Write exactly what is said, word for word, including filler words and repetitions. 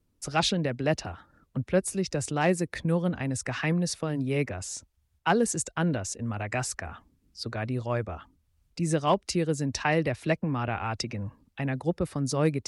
das Rascheln der Blätter und plötzlich das leise Knurren eines geheimnisvollen Jägers. Alles ist anders in Madagaskar, sogar die Räuber. Diese Raubtiere sind Teil der Fleckenmarderartigen, einer Gruppe von Säugetieren,